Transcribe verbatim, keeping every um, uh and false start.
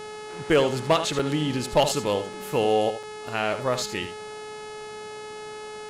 build as much of a lead as possible for uh, Rusty.